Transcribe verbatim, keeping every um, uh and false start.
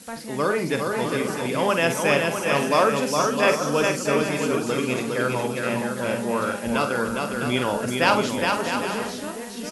Learning difficulties. The O N S said the largest effect was associated with living in a care home or another communal establishment.